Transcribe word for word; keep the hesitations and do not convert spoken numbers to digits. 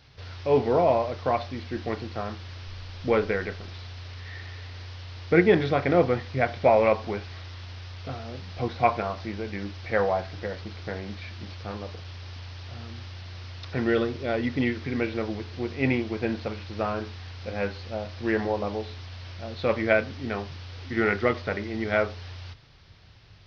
overall, across these three points in time, was there a difference? But again, just like ANOVA, you have to follow it up with uh, post hoc analyses that do pairwise comparisons comparing each, each time level. Um, and really, uh, you can use a pre-dimensioned ANOVA with, with any within subject design that has uh, three or more levels. Uh, so if you had, you know, you're doing a drug study and you have